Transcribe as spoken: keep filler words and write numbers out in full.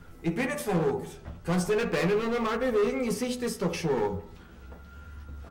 Ich bin nicht verrückt. Kannst deine Beine nur normal bewegen? Ich sehe das doch schon.